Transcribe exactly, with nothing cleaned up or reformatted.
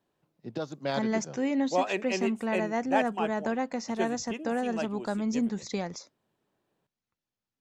En l'estudi no s'expressa amb claredat la depuradora que serà receptora dels abocaments industrials.